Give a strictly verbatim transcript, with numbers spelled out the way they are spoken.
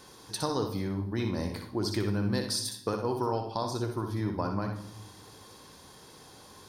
Teleview remake was given a mixed but overall positive review by Mike.